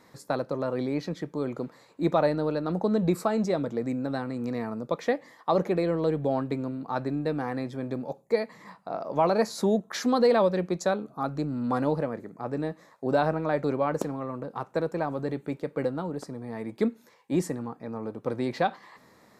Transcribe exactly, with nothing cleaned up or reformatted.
സ്ഥലത്തുള്ള റിലേഷൻഷിപ്പുകൾക്കും ഈ പറയുന്ന പോലെ നമുക്കൊന്നും ഡിഫൈൻ ചെയ്യാൻ പറ്റില്ല ഇത് ഇന്നതാണ് ഇങ്ങനെയാണെന്ന്. പക്ഷേ അവർക്കിടയിലുള്ള ഒരു ബോണ്ടിങ്ങും അതിൻ്റെ മാനേജ്മെൻറ്റും ഒക്കെ വളരെ സൂക്ഷ്മതയിൽ അവതരിപ്പിച്ചാൽ അതിമനോഹരമായിരിക്കും. അതിന് ഉദാഹരണങ്ങളായിട്ട് ഒരുപാട് സിനിമകളുണ്ട്. അത്തരത്തിൽ അവതരിപ്പിക്കപ്പെടുന്ന ഒരു സിനിമയായിരിക്കും ഈ സിനിമ എന്നുള്ളൊരു പ്രതീക്ഷ.